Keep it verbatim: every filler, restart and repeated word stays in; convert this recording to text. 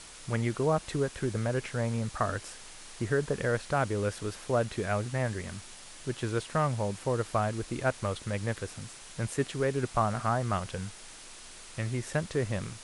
When you go up to it through the Mediterranean parts, he heard that Aristobulus was fled to Alexandrium, which is a stronghold fortified with the utmost magnificence, and situated upon a high mountain. And he sent to him